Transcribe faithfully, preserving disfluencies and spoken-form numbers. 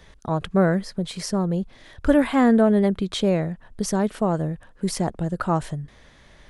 Aunt Mirth, when she saw me, put her hand on an empty chair beside Father, who sat by the coffin.